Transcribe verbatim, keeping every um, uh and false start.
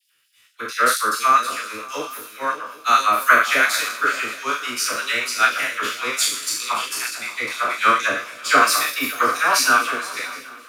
with Terrace Bertans, Kevin Okafor, uh, Fred Jackson, Christian Wood, being some of the names that I can't really wait to. It's options has to be picked up. We know that John's fifteenth for pass now.